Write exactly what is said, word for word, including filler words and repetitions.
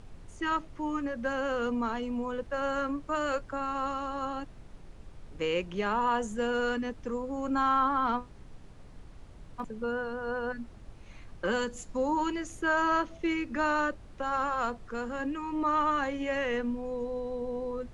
se-afund de mai mult în păcat. Veghează într-una văd, îți spun să fii gata că nu mai e mult.